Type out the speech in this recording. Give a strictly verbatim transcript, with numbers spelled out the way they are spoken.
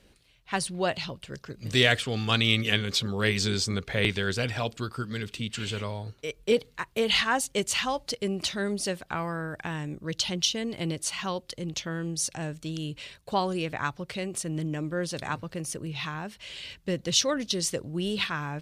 Has what helped recruitment? The actual money and, and some raises and the pay there. Has that helped recruitment of teachers at all? It it, it has. It's helped in terms of our um, retention, and it's helped in terms of the quality of applicants and the numbers of applicants that we have. But the shortages that we have